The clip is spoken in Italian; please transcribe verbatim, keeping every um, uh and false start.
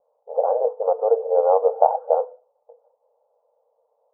grande estimatore di Leonardo Sciascia,